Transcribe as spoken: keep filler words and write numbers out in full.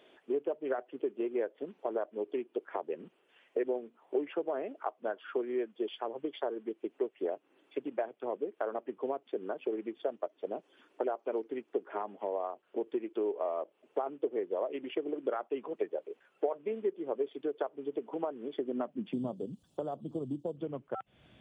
যেহেতু আপনি রাত্রিতে জেগে আছেন, ফলে আপনি অতিরিক্ত খাবেন এবং ওই সময়ে আপনার শরীরের যে স্বাভাবিক শারীরবৃত্তিক প্রক্রিয়া সেটি ব্যাহত হবে, কারণ আপনি ঘুমাচ্ছেন না, শরীর বিশ্রাম পাচ্ছে না, ফলে আপনার অতিরিক্ত ঘাম হওয়া, অতিরিক্ত ক্লান্ত হয়ে যাওয়া, এই বিষয়গুলো কিন্তু রাতেই ঘটে যাবে। পরদিন যেটি হবে সেটি হচ্ছে আপনি যেটা ঘুমাননি সেজন্য আপনি ঝিমাবেন, ফলে আপনি কোনো বিপজ্জনক কাজ